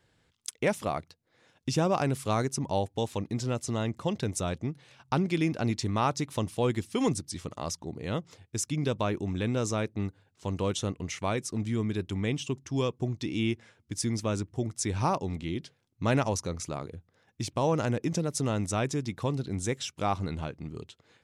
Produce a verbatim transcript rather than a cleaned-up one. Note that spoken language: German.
Er fragt: Ich habe eine Frage zum Aufbau von internationalen Content-Seiten, angelehnt an die Thematik von Folge fünfundsiebzig von Ask O M R. Es ging dabei um Länderseiten von Deutschland und Schweiz und wie man mit der Domainstruktur .de bzw. .ch umgeht. Meine Ausgangslage: Ich baue an einer internationalen Seite, die Content in sechs Sprachen enthalten wird.